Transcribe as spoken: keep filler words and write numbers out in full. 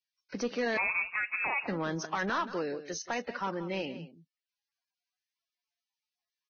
Particular ones are not blue, despite the common name.